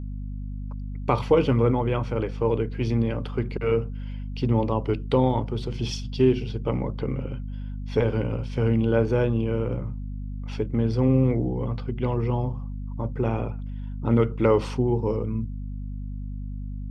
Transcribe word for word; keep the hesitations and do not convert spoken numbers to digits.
Parfois, j'aime vraiment bien faire l'effort de cuisiner un truc, heu, qui demande un peu de temps, un peu sophistiqué, je sais pas moi, comme, heu, faire, heu, faire une lasagne, heu, faite maison ou un truc dans le genre, un plat un autre plat au four, hem